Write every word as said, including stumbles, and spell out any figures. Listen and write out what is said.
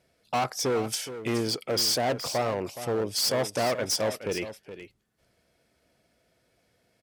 Octave is a sad clown full of self-doubt and self-pity.